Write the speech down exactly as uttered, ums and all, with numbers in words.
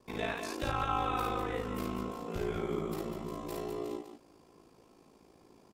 that star in blue.